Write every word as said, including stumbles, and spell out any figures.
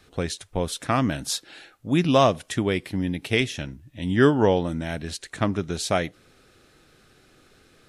place to post comments. We love two-way communication, and your role in that is to come to the site